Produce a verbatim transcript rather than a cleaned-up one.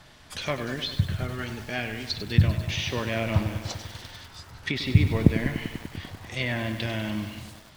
covers covering the batteries so they don't short out on the P C B board there. And um,